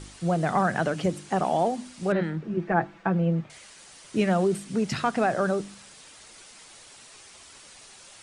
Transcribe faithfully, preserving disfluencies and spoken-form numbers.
when there aren't other kids at all? What mm. if you've got, I mean, you know, we we talk about, or